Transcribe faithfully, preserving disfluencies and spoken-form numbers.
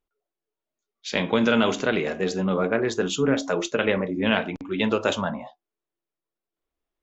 Se encuentra en Australia: desde Nueva Gales del Sur hasta Australia Meridional, incluyendo Tasmania.